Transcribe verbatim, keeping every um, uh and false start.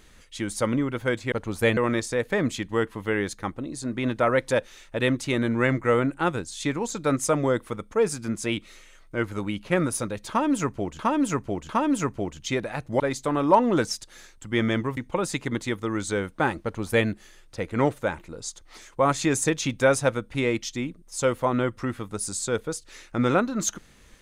She was someone you would have heard here, but was then on S A F M. She'd worked for various companies and been a director at M T N and Remgro and others. She had also done some work for the presidency. Over the weekend, the Sunday Times reported, Times reported, Times reported she had at once placed on a long list to be a member of the policy committee of the Reserve Bank, but was then taken off that list. While she has said she does have a P H D, so far no proof of this has surfaced, and the London